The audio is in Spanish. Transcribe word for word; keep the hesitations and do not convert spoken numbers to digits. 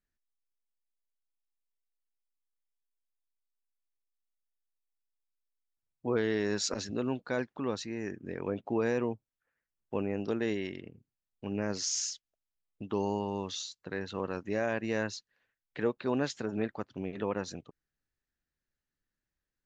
Pues haciéndole un cálculo así de, de buen cubero, poniéndole unas dos, tres horas diarias, creo que unas tres mil, cuatro mil horas en